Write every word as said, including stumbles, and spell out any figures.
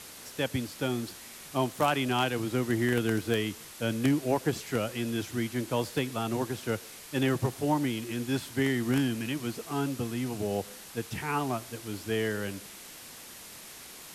Stepping Stones. On Friday night, I was over here. There's a, a new orchestra in this region called State Line Orchestra, and they were performing in this very room, and it was unbelievable, the talent that was there. And